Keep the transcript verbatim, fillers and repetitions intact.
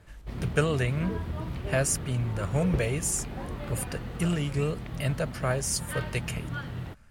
The building has been the home base of the illegal enterprise for decades.